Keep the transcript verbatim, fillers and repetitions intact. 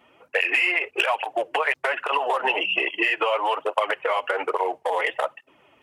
Ei le-au făcut băi, vezi că nu vor nimic. Ei doar vor să facă ceva pentru comunitate.